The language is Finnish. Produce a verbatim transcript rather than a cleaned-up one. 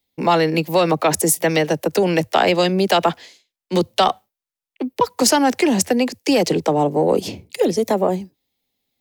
mä olin niin voimakkaasti sitä mieltä, että tunnetta ei voi mitata, mutta pakko sanoa, että kyllähän sitä niin tietyllä tavalla voi. Kyllä sitä voi.